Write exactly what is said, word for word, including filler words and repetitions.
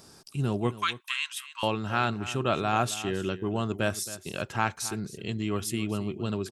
you know, we're quite dangerous with ball in hand. We showed that last year. Like, we're one of the best attacks in, in the U R C when we when it was